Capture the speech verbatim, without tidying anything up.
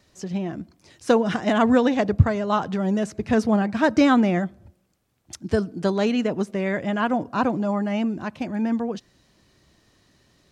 at him. So, and I really had to pray a lot during this, because when I got down there, the the lady that was there, and I don't I don't know her name, I can't remember what she